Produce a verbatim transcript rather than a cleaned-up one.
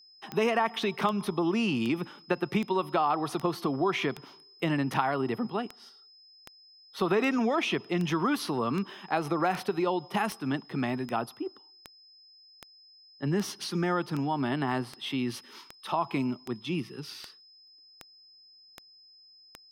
They had actually come to believe that the people of God were supposed to worship in an entirely different place. So they didn't worship in Jerusalem as the rest of the Old Testament commanded God's people. And this Samaritan woman, as she's talking with Jesus,